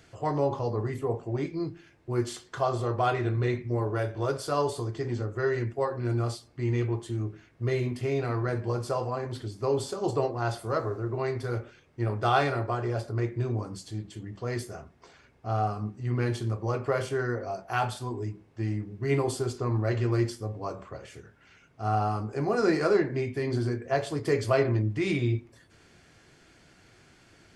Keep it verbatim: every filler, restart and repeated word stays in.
a hormone called erythropoietin, which causes our body to make more red blood cells. So the kidneys are very important in us being able to maintain our red blood cell volumes, because those cells don't last forever. They're going to, you know, die, and our body has to make new ones to, to replace them. Um, you mentioned the blood pressure. Uh, absolutely. The renal system regulates the blood pressure. Um, and one of the other neat things is it actually takes vitamin D